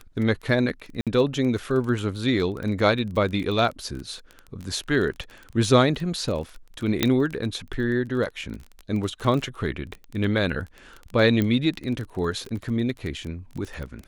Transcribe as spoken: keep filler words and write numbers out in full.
The mechanic, indulging the fervours of zeal and guided by the illapses of the spirit, resigned himself to an inward and superior direction, and was consecrated, in a manner, by an immediate intercourse and communication with heaven.